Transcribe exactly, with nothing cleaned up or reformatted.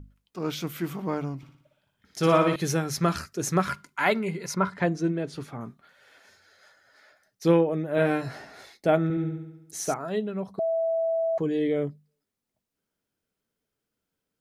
Da ist schon viel vorbei dann. So habe ich gesagt, es macht, es macht eigentlich, es macht keinen Sinn mehr zu fahren. So, und äh, dann ist der eine noch Kollege.